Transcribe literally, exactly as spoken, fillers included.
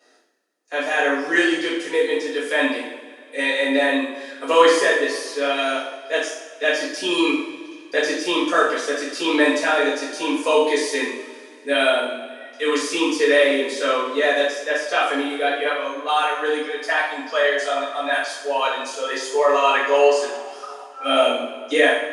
have had a really good commitment to defending. And, and then I've always said this, uh, that's, that's a team, that's a team purpose, that's a team mentality, that's a team focus, and uh, it was seen today. And so, yeah, that's that's tough. I mean, you got you have a lot of really good attacking players on, on that squad, and so they score a lot of goals. And um, yeah.